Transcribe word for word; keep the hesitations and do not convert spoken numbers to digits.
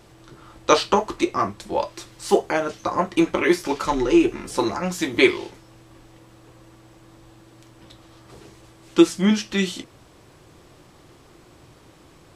Da stockt die Antwort. So eine Tante in Brüssel kann leben, solange sie will. Das wünschte ich